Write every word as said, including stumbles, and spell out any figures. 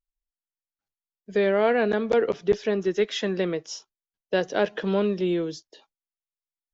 There are a number of different detection limits that are commonly used.